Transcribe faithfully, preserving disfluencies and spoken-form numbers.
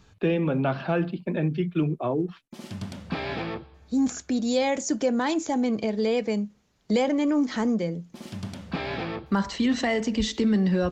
Themen nachhaltigen Entwicklung auf. Inspiriert zu gemeinsamen Erleben, Lernen und Handeln. Macht vielfältige Stimmen hörbar.